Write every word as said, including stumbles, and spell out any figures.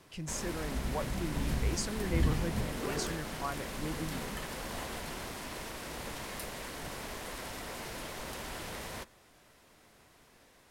considering what you need based on your neighborhood, based on your climate, will be